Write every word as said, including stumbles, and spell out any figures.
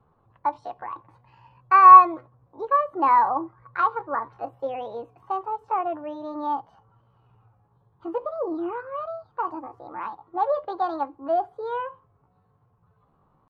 of Shipwrecked. Um, you guys know I have loved this series since I started reading it. Has it been a year already? That doesn't seem right. Maybe at the beginning of this year?